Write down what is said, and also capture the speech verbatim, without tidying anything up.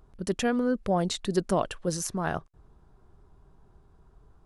but the terminal point to the thought was a smile.